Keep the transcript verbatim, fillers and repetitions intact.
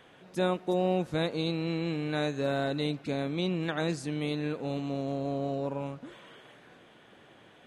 اتقوا فإن ذلك من عزم الأمور.